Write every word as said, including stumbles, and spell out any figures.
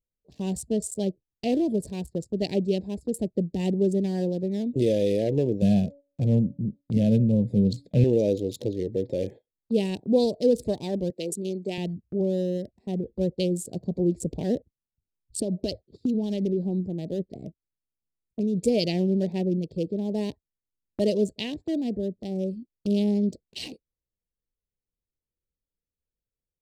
hospice, like, I don't know if it was hospice, but the idea of hospice, like, the bed was in our living room. Yeah, yeah, I remember that. I don't, yeah, I didn't know if it was, I didn't realize it was because of your birthday. Yeah, well, it was for our birthdays. Me and Dad were, had birthdays a couple weeks apart. So, but he wanted to be home for my birthday. And he did. I remember having the cake and all that. But it was after my birthday, and I,